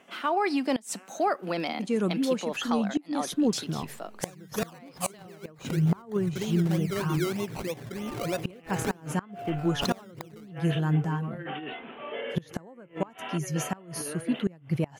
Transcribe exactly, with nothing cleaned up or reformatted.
how are you going to support women and people of color and L G B T Q folks? Mały, zimny kamyk. Wielka sala zamku błyszczała lodowymi girlandami. Kryształowe płatki zwisały z sufitu jak gwiazdki.